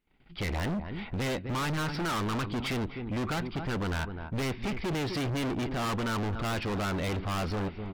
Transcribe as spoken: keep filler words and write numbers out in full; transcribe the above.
Gelen ve manasını anlamak için lügat kitabına ve fikri ve zihnin itabına muhtaç olan elfazın